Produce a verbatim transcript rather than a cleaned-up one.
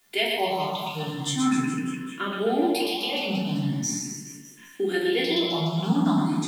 Deaf-or hard-of-hearing children are born to hearing impairments who have little or no knowledge